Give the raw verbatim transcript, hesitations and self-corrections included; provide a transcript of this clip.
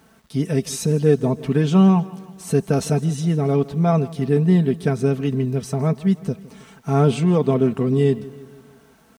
qui excellait dans tous les genres. C'est à Saint-Dizier, dans la Haute-Marne, qu'il est né le quinze avril mille neuf cent vingt-huit, un jour dans le grenier